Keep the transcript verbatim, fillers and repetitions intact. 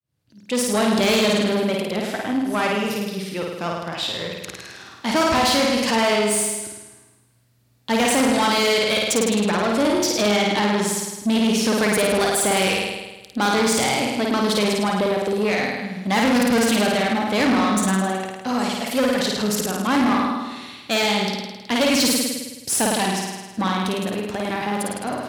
just one day doesn't really make a difference. Why do you think you feel, felt pressured? I felt pressured because I guess I wanted it to be relevant, and I was maybe, so for example, let's say Mother's Day. Like Mother's Day is one day of the year, and everyone's posting about their, their moms, and I'm like, oh, I, I feel like I should post about my mom. And I think it's just sometimes mind games that we play in our heads, like, oh,